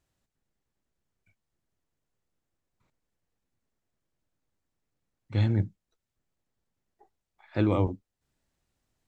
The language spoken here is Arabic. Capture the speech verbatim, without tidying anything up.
جامد. حلو قوي.